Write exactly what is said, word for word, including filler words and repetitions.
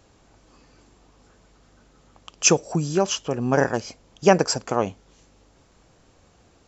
че охуел что ли мразь яндекс открой